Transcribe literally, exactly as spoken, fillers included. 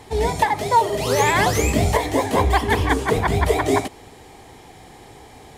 Ayo tak tunggu ya.